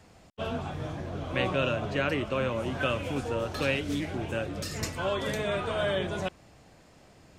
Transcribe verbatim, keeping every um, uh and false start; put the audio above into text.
每个人家里都有一个负责堆衣服的椅子。哦耶，对，这才。